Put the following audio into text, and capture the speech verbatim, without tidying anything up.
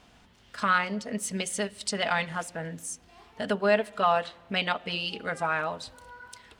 kind and submissive to their own husbands, that the word of God may not be reviled.